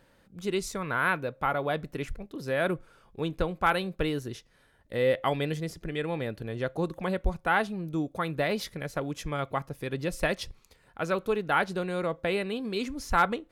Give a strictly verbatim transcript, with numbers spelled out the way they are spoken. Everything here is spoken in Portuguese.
direcionada para a Web três ponto zero ou então para empresas, é, ao menos nesse primeiro momento, né? De acordo com uma reportagem do CoinDesk, nessa última quarta-feira, dia sete, as autoridades da União Europeia nem mesmo sabem